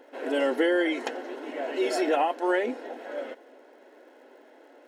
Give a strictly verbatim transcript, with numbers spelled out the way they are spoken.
that are very easy to operate.